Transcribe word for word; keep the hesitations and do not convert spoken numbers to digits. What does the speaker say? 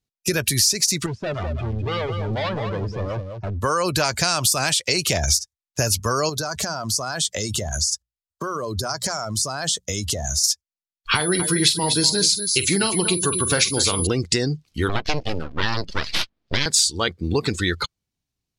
Get up to sixty percent off during Burrow's Memorial Day sale at burrow.com slash ACAST. That's burrow.com slash ACAST. burrow.com slash ACAST. Hiring for your small business? If you're not looking for professionals on LinkedIn, you're looking in the wrong place. That's like looking for your